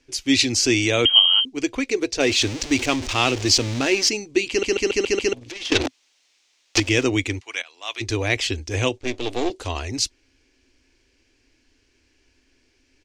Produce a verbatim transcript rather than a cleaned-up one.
It's Vision C E O with a quick invitation to become part of this amazing beacon of vision. Together we can put our love into action to help people of all kinds